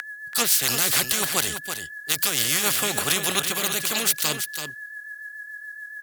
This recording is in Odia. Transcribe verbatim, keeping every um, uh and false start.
ଏକ ସେନା ଘାଟି ଉପରେ ଏକ ୟୁଏଫଓ ଘୁରି ବୁଲୁଥିବାର ଦେଖି ମୁଁ